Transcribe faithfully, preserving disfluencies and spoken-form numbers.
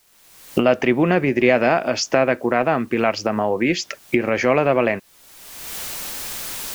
La tribuna vidriada està decorada amb pilars de maó vist i rajola de València.